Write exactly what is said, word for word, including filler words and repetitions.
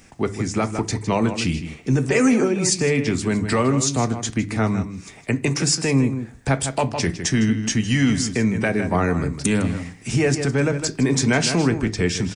with his love for technology in the very early stages when drones started to become an interesting, perhaps, object to, to use in that environment. Yeah. He has developed an international reputation